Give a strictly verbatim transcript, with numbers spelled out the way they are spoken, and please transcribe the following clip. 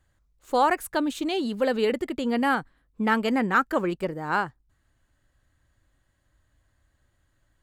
Forex கமிஷனே இவ்வளவு எடுத்துக்கிட்டீங்கன்னா நாங்க என்ன நாக்க வழிக்கிறதா?